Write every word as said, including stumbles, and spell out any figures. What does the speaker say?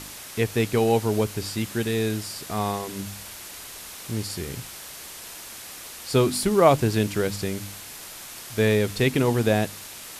if they go over what the secret is. Um, let me see. So Suroth is interesting. They have taken over that